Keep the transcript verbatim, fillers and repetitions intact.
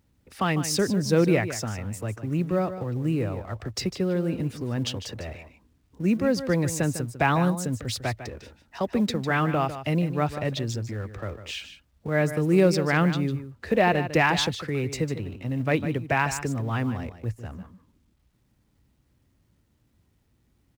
find certain zodiac signs like Libra or Leo are particularly influential today. Libras bring a sense of balance and perspective, helping to round off any rough edges of your approach. Whereas the Leos around you could add a dash of creativity and invite you to bask in the limelight with them.